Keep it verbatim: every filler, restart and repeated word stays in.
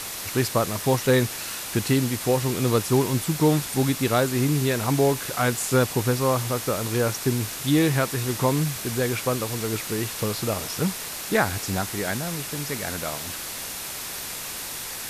Gesprächspartner vorstellen für Themen wie Forschung, Innovation und Zukunft. Wo geht die Reise hin hier in Hamburg als äh, Professor Doktor Andreas Tim Giel? Herzlich willkommen. Bin sehr gespannt auf unser Gespräch. Toll, dass du da bist. Ne? Ja, herzlichen Dank für die Einladung. Ich bin sehr gerne da.